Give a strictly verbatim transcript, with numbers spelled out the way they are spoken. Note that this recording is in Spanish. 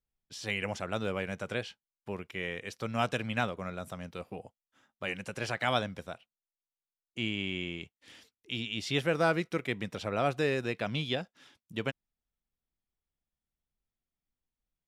seguiremos hablando de Bayonetta tres, porque esto no ha terminado con el lanzamiento del juego. Bayonetta tres acaba de empezar. Y, y, y sí es verdad, Víctor, que mientras hablabas de, de Camilla, yo pensaba